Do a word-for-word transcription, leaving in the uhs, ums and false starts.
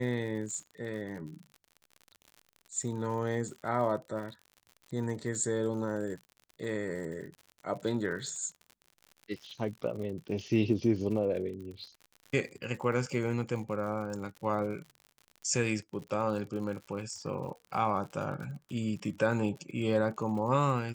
es, eh, si no es Avatar, tiene que ser una de eh, Avengers. Exactamente, sí, sí, es una de Avengers. ¿Qué- ¿Recuerdas que había una temporada en la cual se disputaban el primer puesto Avatar y Titanic? Y era como, ah,